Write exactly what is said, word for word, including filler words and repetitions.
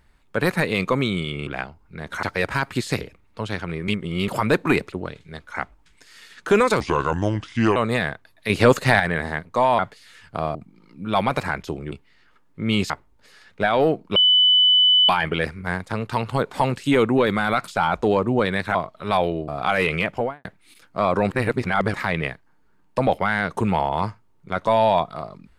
ประเทศไทยเองก็มีแล้วนะครับศักยภาพพิเศษต้องใช้คำนี้มีความได้เปรียบด้วยนะครับคือนอกจากการท่องเที่ยวเราเนี่ยไอ้ healthcare เนี่ยนะฮะก็เอ่อเรามาตรฐานสูงอยู่มีแล้วปลายไปเลยนะทั้งท่องท่องเที่ยวด้วยมารักษาตัวด้วยนะครับเราอะไรอย่างเงี้ยเพราะว่าเอ่อโรงพยาบาลพิษณุโลกไทยเนี่ยต้องบอกว่าคุณหมอแล้วก็